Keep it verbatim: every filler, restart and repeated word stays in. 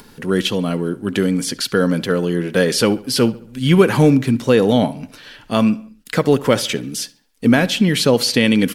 Rachel and I were, were doing this experiment earlier today. So, so you at home can play along. Um, couple of questions. Imagine yourself standing in